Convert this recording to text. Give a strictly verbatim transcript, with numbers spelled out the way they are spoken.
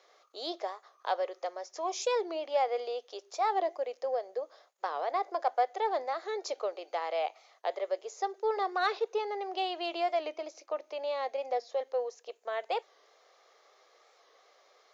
ಈಗ ಅವರು ತಮ್ಮ ಸೋಷಿಯಲ್ ಮೀಡಿಯಾದಲ್ಲಿ ಕಿಚ್ಚ ಅವರ ಕುರಿತು ಒಂದು ಭಾವನಾತ್ಮಕ ಪತ್ರವನ್ನ ಹಂಚಿಕೊಂಡಿದ್ದಾರೆ. ಅದರ ಬಗ್ಗೆ ಸಂಪೂರ್ಣ ಮಾಹಿತಿಯನ್ನು ನಿಮಗೆ ಈ ವಿಡಿಯೋದಲ್ಲಿ ತಿಳಿಸಿಕೊಡ್ತೀನಿ. ಆದ್ರಿಂದ ಸ್ವಲ್ಪವೂ ಸ್ಕಿಪ್ ಮಾಡದೆ